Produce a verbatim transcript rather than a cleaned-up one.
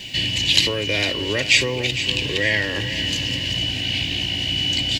for that retro rare.